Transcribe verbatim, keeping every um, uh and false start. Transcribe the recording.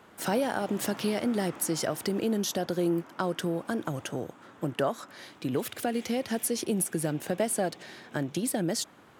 Feierabendverkehr in Leipzig auf dem Innenstadtring, Auto an Auto. Und doch, die Luftqualität hat sich insgesamt verbessert. An dieser Messstelle